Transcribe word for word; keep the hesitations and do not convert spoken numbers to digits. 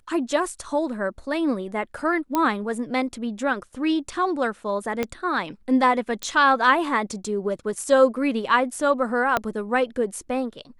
I just told her plainly that currant wine wasn't meant to be drunk three tumblerfuls at a time, and that if a child I had to do with was so greedy I'd sober her up with a right good spanking.